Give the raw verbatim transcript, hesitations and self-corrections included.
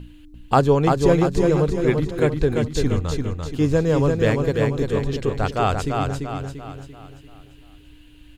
আজ অনেক জায়গা থেকে আমার ক্রেডিট কার্ডটা নিচ্ছিল না, কে জানে আমার ব্যাংক অ্যাকাউন্টে যথেষ্ট টাকা আছে কিনা।